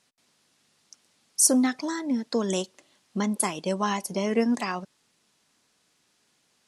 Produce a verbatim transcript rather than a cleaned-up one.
สุนัขล่าเนื้อตัวเล็กมั่นใจได้ว่าจะได้เรื่องราว